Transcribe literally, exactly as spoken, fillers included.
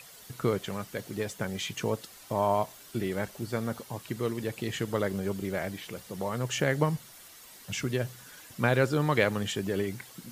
kölcsönadták ugye Stanisicsot a Leverkusennek, akiből ugye később a legnagyobb rivális lett a bajnokságban. És ugye már az önmagában is egy elég